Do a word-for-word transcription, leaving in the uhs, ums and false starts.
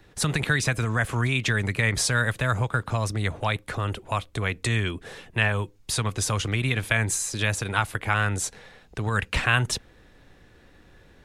Something Curry said to the referee during the game: "Sir, if their hooker calls me a white cunt, what do I do?" Now, some of the social media defence suggested in Afrikaans the word can't